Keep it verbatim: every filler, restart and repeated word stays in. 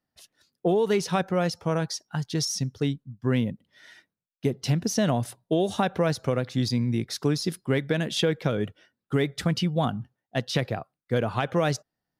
All these Hyperice products are just simply brilliant. Get ten percent off all Hyperice products using the exclusive Greg Bennett Show code Greg twenty-one at checkout. Go to Hyperice